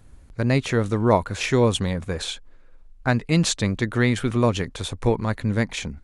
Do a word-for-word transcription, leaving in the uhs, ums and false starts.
The nature of the rock assures me of this, and instinct agrees with logic to support my conviction.